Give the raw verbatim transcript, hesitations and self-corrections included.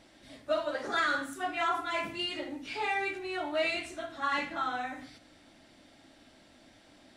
But when the clown swept me off my feet and carried me away to the pie car,